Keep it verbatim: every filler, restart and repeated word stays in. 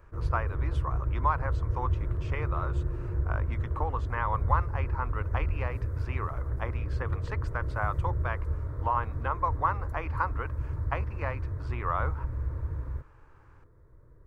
the state of Israel. You might have some thoughts, you could share those. Uh, you could call us now on one eight hundred eighty-eight oh eight seven six. That's our talkback line number, one eight hundred eighty-eight oh